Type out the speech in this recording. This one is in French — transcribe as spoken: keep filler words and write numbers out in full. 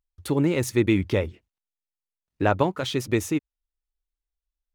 Tournée S V B U K. La banque H S B C